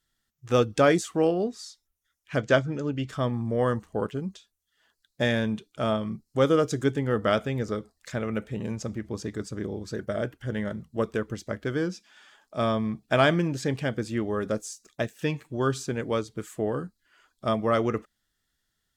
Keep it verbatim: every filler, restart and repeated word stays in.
the dice rolls have definitely become more important. And um, whether that's a good thing or a bad thing is a kind of an opinion. Some people say good, some people will say bad, depending on what their perspective is. Um, and I'm in the same camp as you, where that's, I think, worse than it was before, um, where I would have